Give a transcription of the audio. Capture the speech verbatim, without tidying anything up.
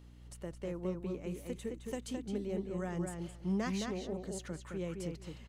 that there will be a thirty million rands national orchestra created